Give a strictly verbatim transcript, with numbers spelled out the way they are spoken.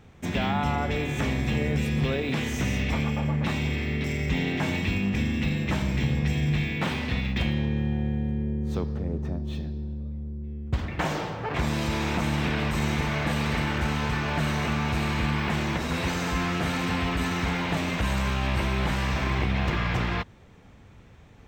God is in his place. So pay attention.